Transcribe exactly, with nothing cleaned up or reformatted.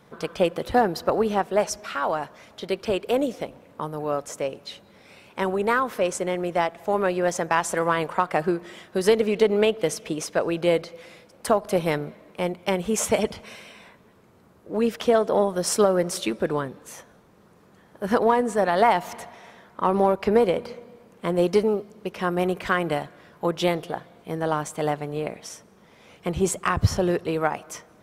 dictate the terms, but we have less power to dictate anything on the world stage. And we now face an enemy that former U S Ambassador Ryan Crocker, who, whose interview didn't make this piece, but we did talk to him, and, and he said, we've killed all the slow and stupid ones. The ones that are left are more committed, and they didn't become any kinder or gentler in the last eleven years. And he's absolutely right.